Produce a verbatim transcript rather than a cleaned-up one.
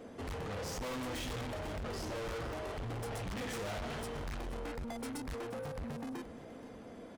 Slow motion, or slower, mix it up.